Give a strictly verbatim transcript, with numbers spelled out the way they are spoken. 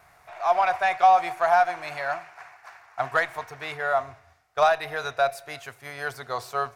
I want to thank all of you for having me here. I'm grateful to be here. I'm glad to hear that that speech a few years ago served